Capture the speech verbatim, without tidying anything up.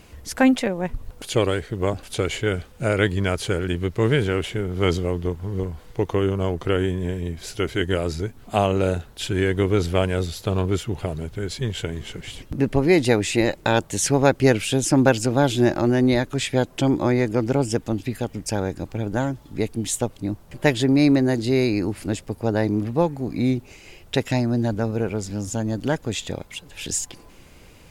skończyły. Wczoraj chyba w czasie Regina Coeli wypowiedział się, wezwał do, do pokoju na Ukrainie i w strefie Gazy, ale czy jego wezwania zostaną wysłuchane, to jest inszańszość. Wypowiedział się, a te słowa pierwsze są bardzo ważne. One niejako świadczą o jego drodze pontyfikatu całego, prawda? W jakimś stopniu. Także miejmy nadzieję i ufność pokładajmy w Bogu i czekajmy na dobre rozwiązania dla Kościoła przede wszystkim.